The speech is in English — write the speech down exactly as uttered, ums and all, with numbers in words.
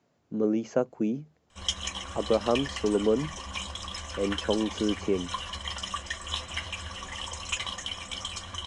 Melissa Kwee, Abraham Solomon, and Chong Tze Chien.